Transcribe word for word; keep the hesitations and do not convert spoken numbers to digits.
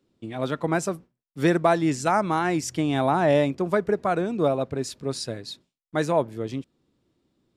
ela já começa a verbalizar mais quem ela é, então vai preparando ela para esse processo. Mas óbvio, a gente